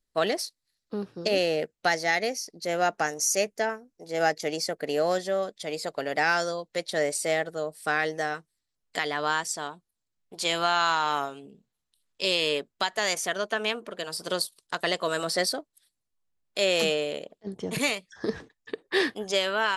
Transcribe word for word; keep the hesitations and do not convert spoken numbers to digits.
frijoles. Ujú. Eh, Pallares lleva panceta, lleva chorizo criollo, chorizo colorado, pecho de cerdo, falda, calabaza. Lleva mm, eh, pata de cerdo también, porque nosotros acá le comemos eso. Eh, Entiendo. Lleva